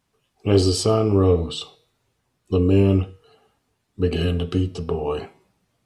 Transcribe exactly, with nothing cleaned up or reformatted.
As the sun rose, the men began to beat the boy.